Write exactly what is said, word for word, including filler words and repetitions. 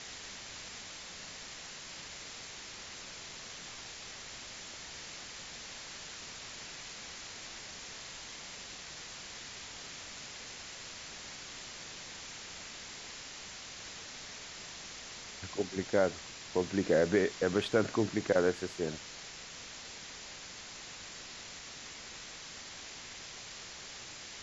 É complicado. Complicado. É, be- é bastante complicado essa cena.